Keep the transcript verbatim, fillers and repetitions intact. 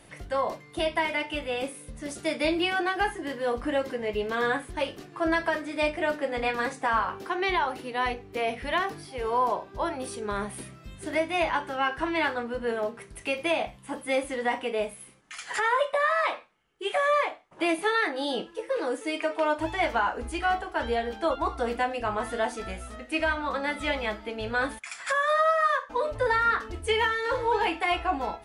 と携帯だけです。そして電流を流す部分を黒く塗ります。はい、こんな感じで黒く塗れました。カメラを開いてフラッシュをオンにします。それであとはカメラの部分をくっつけて撮影するだけです。あー、痛い痛いで、さらに皮膚の薄いところ、例えば内側とかでやるともっと痛みが増すらしいです。内側も同じようにやってみます。あー、ほんとだ、内側の方が痛いかも。